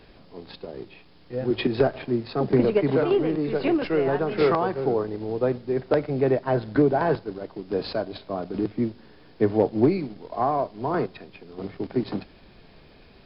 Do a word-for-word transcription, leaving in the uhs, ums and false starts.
on stage, yeah. which is actually something that people don't really don't, true, they don't try for anymore. They, if they can get it as good as the record, they're satisfied. But if you, if what we, our, my intention, I'm sure Pete's intention,